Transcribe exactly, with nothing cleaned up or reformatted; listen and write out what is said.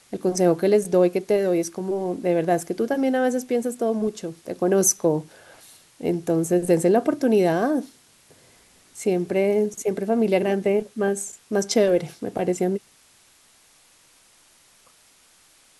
El consejo que les doy, que te doy, es como, de verdad, es que tú también a veces piensas todo mucho, te conozco. Entonces, dense la oportunidad. Siempre, siempre familia grande, más, más chévere, me parece a mí.